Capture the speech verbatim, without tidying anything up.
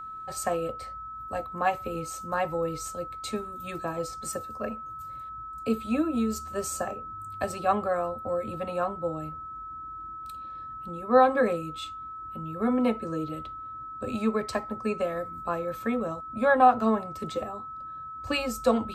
say it, like my face, my voice, like to you guys specifically. If you used this site as a young girl or even a young boy, and you were underage, and you were manipulated, but you were technically there by your free will, you're not going to jail. Please don't be